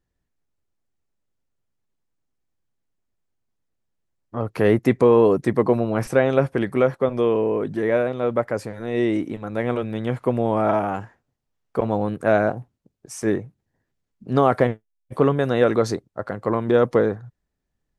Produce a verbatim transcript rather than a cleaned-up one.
Ok, tipo, tipo como muestran en las películas cuando llegan en las vacaciones y, y mandan a los niños como a, como a un, a- sí. No, acá en Colombia no hay algo así. Acá en Colombia, pues.